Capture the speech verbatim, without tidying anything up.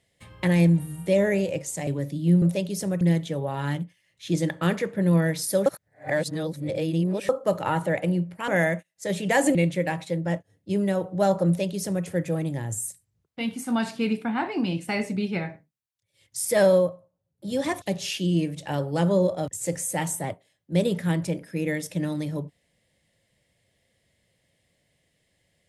And I am very excited with you. Thank you so much, Muna Jawad. She's an entrepreneur, social book author, and you probably her, so she does an introduction, but you know, welcome. Thank you so much for joining us. Thank you so much, Katie, for having me. Excited to be here. So you have achieved a level of success that many content creators can only hope